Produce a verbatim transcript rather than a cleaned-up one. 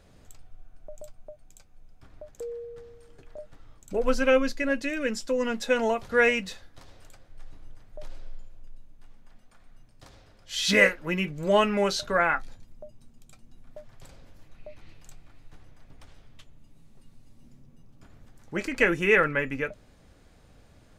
What was it I was going to do? Install an internal upgrade? Shit, we need one more scrap. We could go here and maybe get